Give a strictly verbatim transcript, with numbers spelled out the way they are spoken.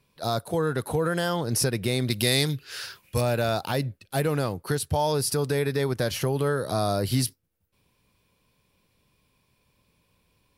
uh, quarter to quarter now instead of game to game. But uh, I I don't know. Chris Paul is still day to day with that shoulder. Uh, he's